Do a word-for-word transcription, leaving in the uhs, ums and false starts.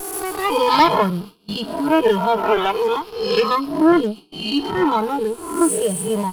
ଦେଲା ପରେ ଈଶ୍ୱର ଦେହ ଭଲ ହେଲା ଏବଂ ମୋର ଈଶ୍ୱର ମନରେ ଖୁସି ଆସିଲା।